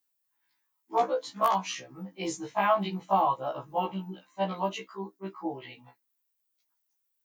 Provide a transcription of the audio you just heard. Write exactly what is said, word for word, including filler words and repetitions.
Robert Marsham is the founding father of modern phonological recording.